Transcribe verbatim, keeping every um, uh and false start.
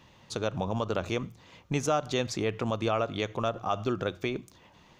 Mohammed Rahim, Nisar James ஏற்றுமதியாளர் இயக்குனர் அப்துல் ரக்வி,